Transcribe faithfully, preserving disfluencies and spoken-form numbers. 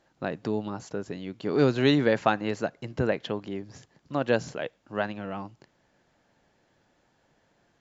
like Duel Masters and Yu-Gi-Oh it was really very fun it's like intellectual games not just like running around